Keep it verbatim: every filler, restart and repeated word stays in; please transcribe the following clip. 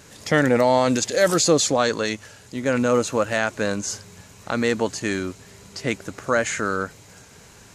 turning it on just ever so slightly, you're going to notice what happens. I'm able to take the pressure